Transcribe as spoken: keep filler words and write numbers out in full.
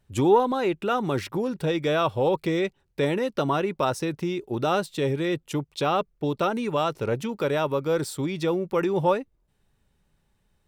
જોવામાં એટલા મશગૂલ થઈ ગયા હો કે, તેણે તમારી પાસેથી ઉદાસ ચહેરે ચૂપચાપ પોતાની વાત રજૂ કર્યા વગર સૂઈ જવું પડ્યું હોય ?.